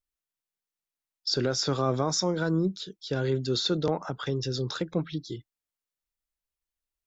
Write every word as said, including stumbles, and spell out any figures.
Cela sera Vincent Granic qui arrive de Sedan après une saison très compliquée.